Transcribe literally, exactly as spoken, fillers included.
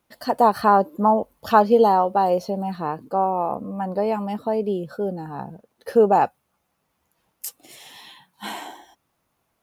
ค จากคราว เมื่อ คราวที่แล้วไป ใช่ไหมคะ ก็ มันก็ยังไม่ค่อยดีขึ้นอะค่ะ คือแบบ